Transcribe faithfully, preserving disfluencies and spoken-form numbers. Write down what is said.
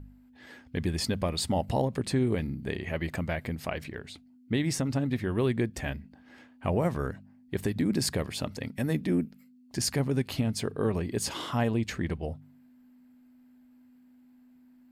Maybe they snip out a small polyp or two and they have you come back in five years. Maybe sometimes if you're really good, ten. However, if they do discover something and they do discover the cancer early, it's highly treatable.